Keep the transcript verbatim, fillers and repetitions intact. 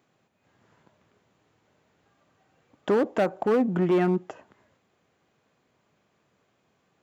кто такой глент